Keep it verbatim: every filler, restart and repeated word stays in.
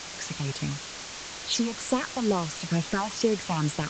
She had sat the last of her first year exams that